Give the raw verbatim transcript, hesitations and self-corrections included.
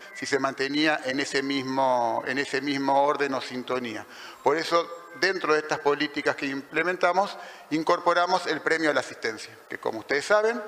si se mantenía en ese mismo, en ese mismo orden o sintonía. Por eso, dentro de estas políticas que implementamos, incorporamos el premio a la asistencia, que como ustedes saben,